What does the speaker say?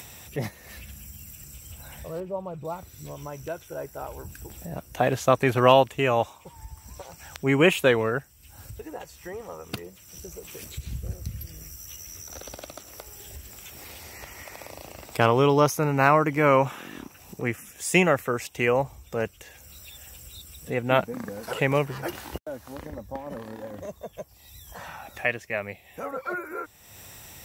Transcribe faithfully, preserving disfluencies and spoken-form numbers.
Oh, there's all my black, my ducks that I thought were... Yeah, Titus thought these were all teal. We wish they were. Look at that stream of them, dude. This is a big... Got a little less than an hour to go. We've seen our first teal, but they have not came over yet. Look in the pond over there. Titus got me.